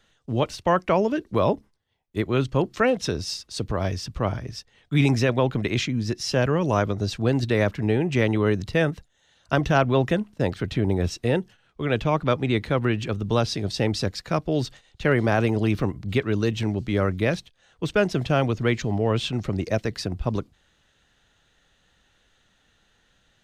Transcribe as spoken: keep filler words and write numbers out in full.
What sparked all of it? Well, it was Pope Francis. Surprise, surprise. Greetings and welcome to Issues, et cetera, live on this Wednesday afternoon, January the tenth. I'm Todd Wilkin. Thanks for tuning us in. We're going to talk about media coverage of the blessing of same-sex couples. Terry Mattingly from Get Religion will be our guest. We'll spend some time with Rachel Morrison from the Ethics and Public